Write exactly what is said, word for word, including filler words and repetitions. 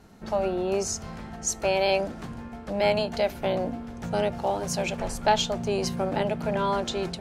Employees spanning many different clinical and surgical specialties, from endocrinology to